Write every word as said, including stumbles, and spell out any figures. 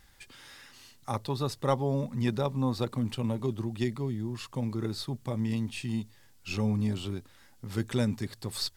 A to za sprawą niedawno zakończonego drugiego już Kongresu Pamięci Żołnierzy Wyklętych. To